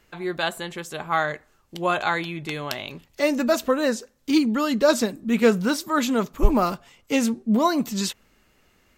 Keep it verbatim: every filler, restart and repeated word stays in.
have your best interest at heart. What are you doing? And the best part is, he really doesn't, because this version of Puma is willing to just